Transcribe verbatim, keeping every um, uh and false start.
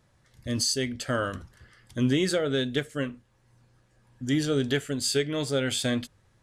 and sig term. And these are the different these are the different signals that are sent